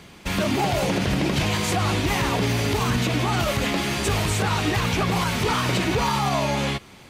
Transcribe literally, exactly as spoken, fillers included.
The more, you can't stop now. Rock and roll, don't stop now. Come on, rock and roll.